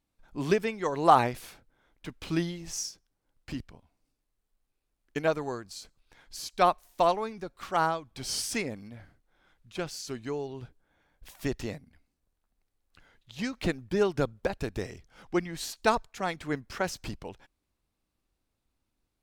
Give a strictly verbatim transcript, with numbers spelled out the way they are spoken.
living your life to please people. In other words, stop following the crowd to sin just so you'll fit in. You can build a better day when you stop trying to impress people